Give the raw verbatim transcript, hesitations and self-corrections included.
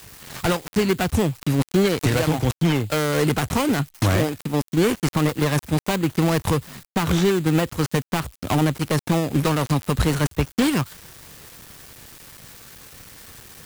Alors, c'est les patrons qui vont signer. Les patrons qui vont signer. Euh, les patronnes ouais. qui vont signer, qui sont les, les responsables et qui vont être chargés de mettre cette charte en application dans leurs entreprises respectives.